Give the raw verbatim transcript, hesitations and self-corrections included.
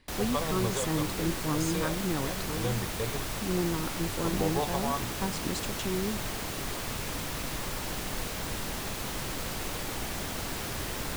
We condescend to inform you how you know it, Tom. You will not inform him about it? Asked Mister Channing.